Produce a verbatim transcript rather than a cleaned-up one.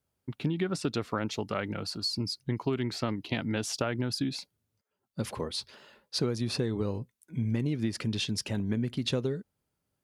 Can you give us a differential diagnosis, including some can't-miss diagnoses? Of course. So as you say, Will, many of these conditions can mimic each other.